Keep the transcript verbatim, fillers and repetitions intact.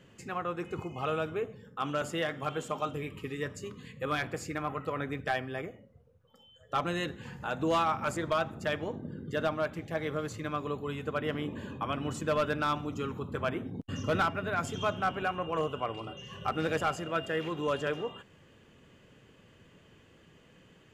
সিনেমাটাও দেখতে খুব ভালো লাগবে। আমরা সেই একভাবে সকাল থেকে খেটে যাচ্ছি এবং একটা সিনেমা করতে অনেক দিন টাইম লাগে। তো আপনাদের দোয়া আশীর্বাদ চাইবো যাতে আমরা ঠিকঠাক এভাবে সিনেমাগুলো করে যেতে পারি, আমি আমার মুর্শিদাবাদের নাম উজ্জ্বল করতে পারি। কারণ আপনাদের আশীর্বাদ না পেলে আমরা বড় হতে পারবো না। আপনাদের কাছে আশীর্বাদ চাইবো, দোয়া চাইবো।